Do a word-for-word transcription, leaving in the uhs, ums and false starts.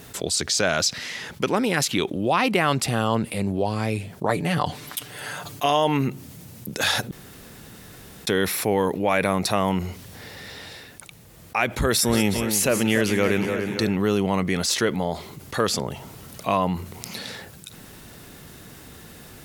full success. But let me ask you, why downtown and why right now? Um, for why downtown, I personally, seven years ago, didn't didn't really want to be in a strip mall, personally. Um,